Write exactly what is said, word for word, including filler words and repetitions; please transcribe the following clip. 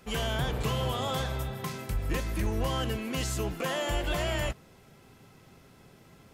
Yeah, go on, if you wanted me so badly.